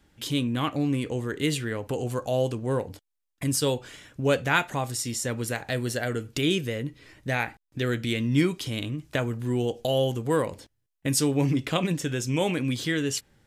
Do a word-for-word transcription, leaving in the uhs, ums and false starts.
king not only over Israel, but over all the world. And so what that prophecy said was that it was out of David that there would be a new king that would rule all the world. And so when we come into this moment and we hear this